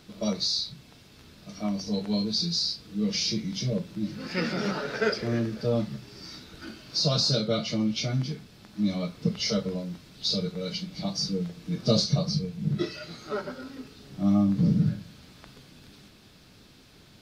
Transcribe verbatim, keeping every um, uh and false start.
the bass. I kind of thought, well, this is a real shitty job. and uh, so I set about trying to change it. You know, I put the treble on so that it will actually cut through. And it does cut through. Um,